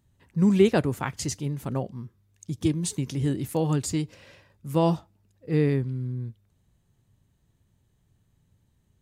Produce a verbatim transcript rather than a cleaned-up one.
Nu ligger du faktisk inden for normen i gennemsnitlighed i forhold til, hvor, øhm,